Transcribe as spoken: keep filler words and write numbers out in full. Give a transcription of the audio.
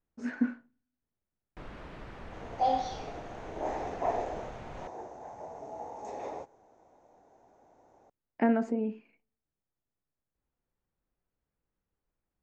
Ah, no, sí.